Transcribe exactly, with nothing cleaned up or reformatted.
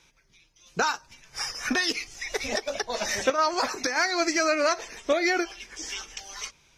തേങ്ങ മതിക്കാതെ നോക്കിയാണ്.